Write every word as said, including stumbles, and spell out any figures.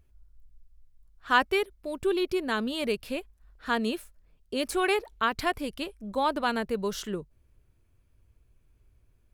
হাতের পুঁটুলিটি নামিয়ে রেখে হানিফ এঁচোড়ের আঠা থেকে গঁদ বানাতে বসল।